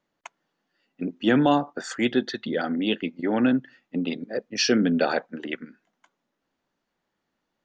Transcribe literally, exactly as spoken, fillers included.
In Birma befriedete die Armee Regionen, in denen ethnische Minderheiten leben.